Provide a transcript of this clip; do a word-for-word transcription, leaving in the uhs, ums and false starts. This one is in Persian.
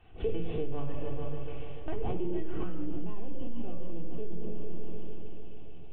که اشتباه و دلیل کامل برای این راهی